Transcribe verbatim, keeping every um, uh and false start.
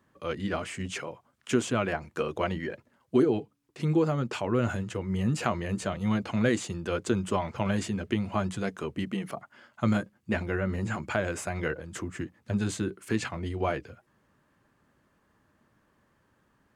呃医疗需求，就是要两个管理员。我有听过他们讨论很久，勉强勉强，因为同类型的症状、同类型的病患就在隔壁病房，他们两个人勉强派了三个人出去，但这是非常例外的。